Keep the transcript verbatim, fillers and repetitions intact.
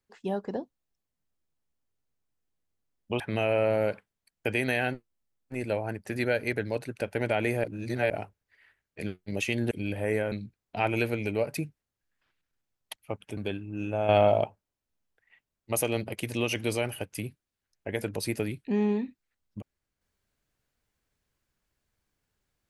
فيها وكده؟ بص، احنا ابتدينا يعني. لو هنبتدي بقى ايه بالمواد اللي بتعتمد عليها لينا الماشين اللي هي اعلى ليفل دلوقتي. فبال مثلا اكيد اللوجيك ديزاين خدتيه، الحاجات البسيطه دي. امم